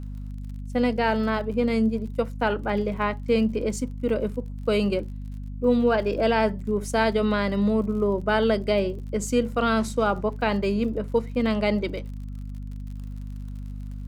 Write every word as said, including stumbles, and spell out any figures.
Sénégal naaɓe hinan jiɗi coftal ɓalli ha tengti e sippiro e fukki koyngel. Ɗum waɗi El Hadji Diouf, Sadio Mané, Modou Lo, Balla Gaye e Jules François Bocandé yimɓe fof hina gandi ɓe.